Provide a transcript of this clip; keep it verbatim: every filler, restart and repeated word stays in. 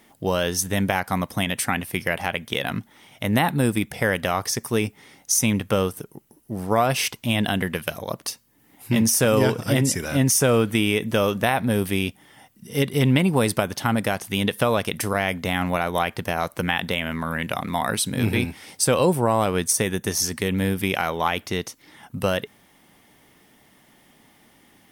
was them back on the planet trying to figure out how to get him. And that movie, paradoxically, seemed both rushed and underdeveloped. And so, yeah, I can and, see that. And so the, the that movie, it in many ways, by the time it got to the end, it felt like it dragged down what I liked about the Matt Damon Marooned on Mars movie. Mm-hmm. So overall, I would say that this is a good movie. I liked it, but